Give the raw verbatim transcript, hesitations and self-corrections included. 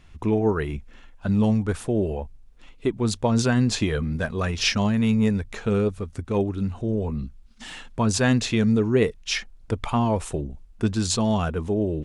glory, and long before, it was Byzantium that lay shining in the curve of the Golden Horn. Byzantium the rich, the powerful, the desired of all.